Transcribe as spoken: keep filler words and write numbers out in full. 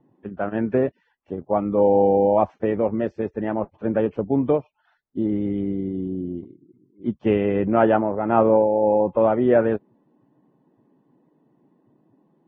perfectamente que cuando hace dos meses teníamos treinta y ocho puntos y, y que no hayamos ganado todavía desde